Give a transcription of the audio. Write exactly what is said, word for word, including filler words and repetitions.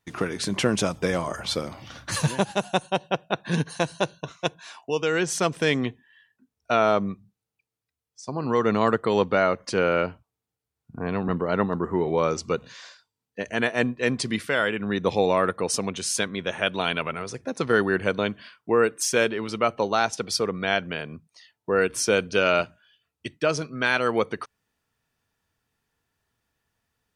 critics, and it turns out they are. So, well, there is something. Um, someone wrote an article about. Uh, I don't remember. I don't remember who it was, but and and and to be fair, I didn't read the whole article. Someone just sent me the headline of it, and I was like, "That's a very weird headline." Where it said it was about the last episode of Mad Men, where it said uh, it doesn't matter what the